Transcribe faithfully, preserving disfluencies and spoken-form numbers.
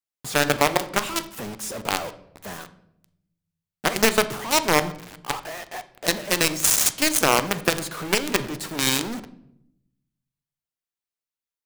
concerned about what God thinks about them. Right? There's a problem uh, and, and a schism that is created between